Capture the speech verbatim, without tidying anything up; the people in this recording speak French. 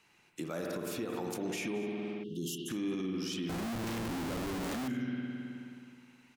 il va être fait en fonction de ce que j'ai vu, nous avons vu